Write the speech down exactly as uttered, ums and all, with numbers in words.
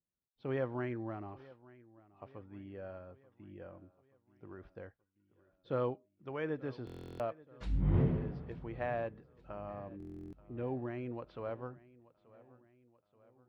So we have rain runoff off of the uh, the um, the roof there. So the way that this is up is if we had um, no rain whatsoever,